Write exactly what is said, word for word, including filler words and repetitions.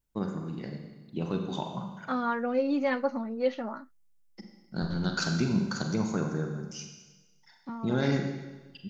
或者时候也也会不好嘛。啊，容易意见不统一是吗？嗯，那肯定肯定会有这个问题，因哦，为